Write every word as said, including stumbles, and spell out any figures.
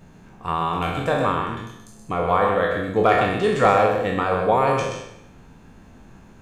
Um, now keep that in mind. My Y director, you go back in the div drive, and my Y